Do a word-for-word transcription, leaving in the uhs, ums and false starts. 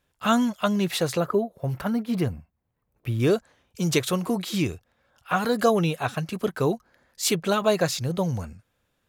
आं आंनि फिसाज्लाखौ हमथानो गिदों। बियो इन्जेक्सनखौ गियो आरो गावनि आखान्थिफोरखौ सिबद्लाबायगासिनो दंमोन।